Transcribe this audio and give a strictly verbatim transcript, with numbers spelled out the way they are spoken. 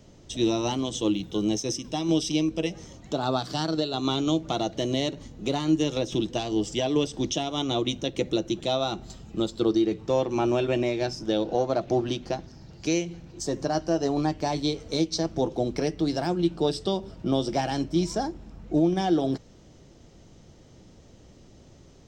ciudadanos solitos. Necesitamos siempre trabajar de la mano para tener grandes resultados. Ya lo escuchaban ahorita que platicaba nuestro director Manuel Venegas de Obra Pública, que se trata de una calle hecha por concreto hidráulico. Esto nos garantiza una longevidad